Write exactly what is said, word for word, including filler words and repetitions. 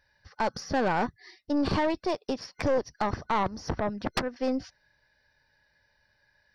Uppsala inherited its coat of arms from the province